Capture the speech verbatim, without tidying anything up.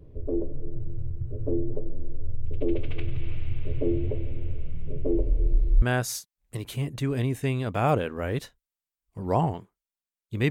Mess, and you can't do anything about it, right? Or wrong. You may